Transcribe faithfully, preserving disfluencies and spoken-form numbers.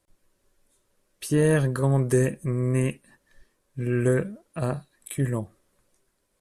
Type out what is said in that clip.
Pierre Gandet naît le à Culan.